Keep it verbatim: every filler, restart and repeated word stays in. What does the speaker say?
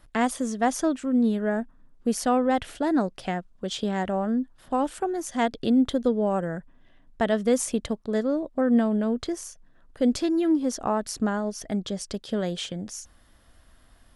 As his vessel drew nearer, we saw a red flannel cap, which he had on, fall from his head into the water, but of this he took little or no notice, continuing his odd smiles and gesticulations.